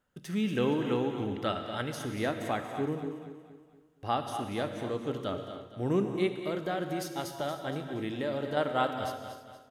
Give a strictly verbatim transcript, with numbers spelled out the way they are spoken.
पृथ्वी ल्हव ल्हव घुंवता आनी सुर्याक फाट करून भाग सुर्याक फुडो करता, म्हुणून एक अर्दार दीस आसता आनी उरिल्ले अर्दार रात आसता.